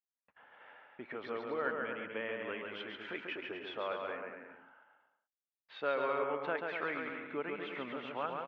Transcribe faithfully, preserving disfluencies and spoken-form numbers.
because there weren't many band leaders who featured their side band. So uh, we'll take three goodies from this one.